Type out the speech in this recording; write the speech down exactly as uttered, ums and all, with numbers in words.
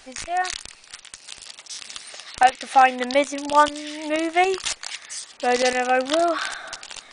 is here. I hope to find the Missing One movie, but I don't know if I will.